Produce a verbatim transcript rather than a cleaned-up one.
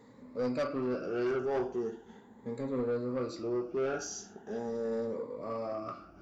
When Capital revolted, when Capital reservoir is lower plus and uh